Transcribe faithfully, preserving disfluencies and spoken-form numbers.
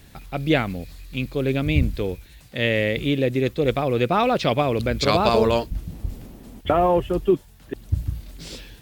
Abbiamo in collegamento eh, il direttore Paolo De Paola. Ciao Paolo, ben trovato. Ciao Paolo. Ciao, ciao a tutti.